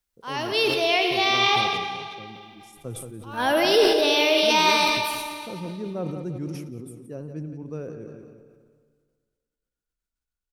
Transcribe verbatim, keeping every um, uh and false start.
Are we there yet? Are we there yet? Kankam yıllardır da görüşmüyoruz. Yani benim burada